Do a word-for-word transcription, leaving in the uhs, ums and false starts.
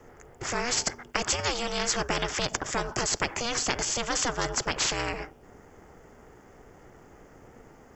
First, I think the unions will benefit from perspectives that the civil servants might share.